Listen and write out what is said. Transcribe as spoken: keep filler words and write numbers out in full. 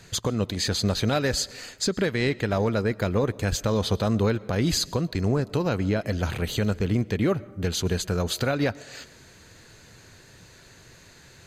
Con noticias nacionales, se prevé que la ola de calor que ha estado azotando el país continúe todavía en las regiones del interior del sureste de Australia.